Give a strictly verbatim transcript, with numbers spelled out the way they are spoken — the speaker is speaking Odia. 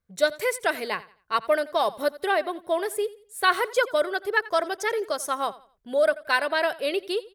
ଯଥେଷ୍ଟ ହେଲା! ଆପଣଙ୍କ ଅଭଦ୍ର ଏବଂ କୌଣସି ସାହାଯ୍ୟ କରୁନଥିବା କର୍ମଚାରୀଙ୍କ ସହ ମୋର କାରବାର ଏଣିକି